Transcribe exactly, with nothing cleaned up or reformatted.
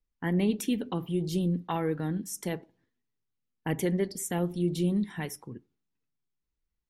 A native of Eugene, Oregon, Stepp attended South Eugene High School.